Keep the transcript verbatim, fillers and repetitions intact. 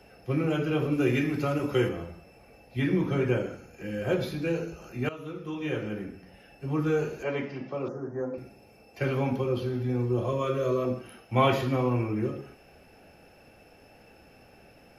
Bunun etrafında yirmi tane köy var. yirmi köyde e, hepsi de yazları dolu yerlerin. E, burada elektrik parası ödeyen, telefon parası ödeyen oluyor, havale alan, maaşını alan oluyor.